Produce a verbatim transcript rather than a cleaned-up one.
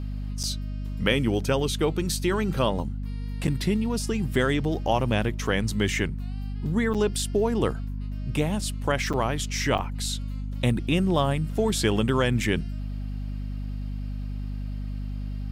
manual telescoping steering column, continuously variable automatic transmission, rear lip spoiler, gas pressurized shocks, and inline four-cylinder engine.